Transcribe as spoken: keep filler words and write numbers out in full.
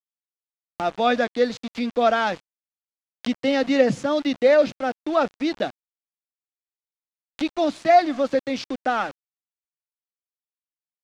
A voz daqueles que te encorajam. Que tem a direção de Deus para a tua vida. Que conselho você tem escutado?